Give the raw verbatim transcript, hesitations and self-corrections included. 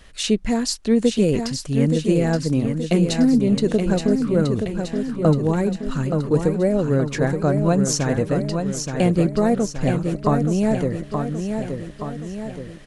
She passed through the she gate at the end of the avenue and, and turned into the public road, a wide pike a with a railroad track on one side of it and a bridle path on the other.